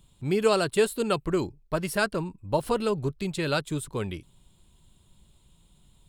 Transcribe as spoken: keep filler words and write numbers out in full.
మీరు అలా చేస్తున్నప్పుడు పది శాతం బఫర్లో గుర్తించేలా చూసుకోండి.